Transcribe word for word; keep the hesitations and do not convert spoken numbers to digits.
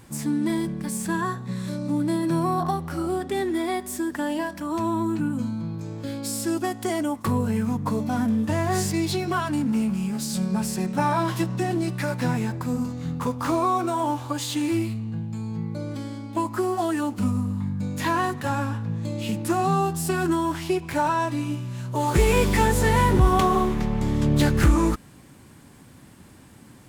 冷たさ胸の奥で熱が宿るすべての声を拒んで静まに耳を澄ませばてっぺんに輝くここの星僕を呼ぶただ一つの光追い風も逆